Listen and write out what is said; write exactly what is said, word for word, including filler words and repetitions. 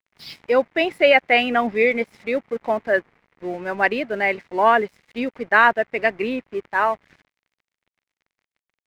Eu pensei até em não vir nesse frio por conta do meu marido, né? Ele falou, olha, esse frio, cuidado, vai pegar gripe e tal.